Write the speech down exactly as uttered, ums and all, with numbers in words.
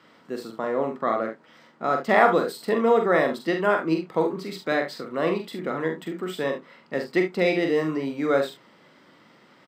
This is my own product. Uh, tablets, ten milligrams, did not meet potency specs of ninety-two to one hundred two percent as dictated in the U S